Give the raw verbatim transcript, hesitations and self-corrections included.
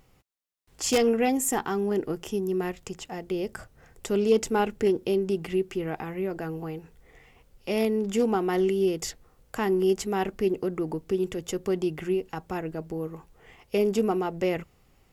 Chieng' rieny saa ang'wen okinyi mar tich adek, to liet mar piny en digri piero ariyo gang'wen. En juma maliet ka ng'ich mar piny oduogo piny to chopo digri apar gaboro. En juma maber.